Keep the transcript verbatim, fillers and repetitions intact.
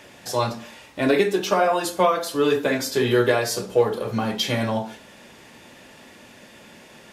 Excellent. And I get to try all these products really thanks to your guys' support of my channel.